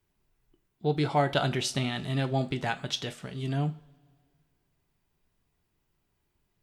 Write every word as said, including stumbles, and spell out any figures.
will be hard to understand, and it won't be that much different, you know?